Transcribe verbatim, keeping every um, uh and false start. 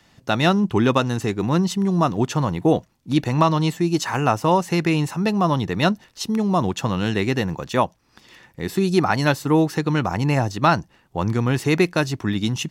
다면 돌려받는 세금은 십육만 오천 원이고 이 백만 원이 수익이 잘 나서 세 배인 삼백만 원이 되면 십육만 오천 원을 내게 되는 거죠. 수익이 많이 날수록 세금을 많이 내야 하지만 원금을 세 배까지 불리긴